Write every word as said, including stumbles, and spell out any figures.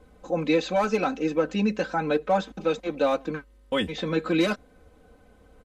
om deur Swaziland, Eswatini te gaan. My paspoort was nie op datum nie, so my kollega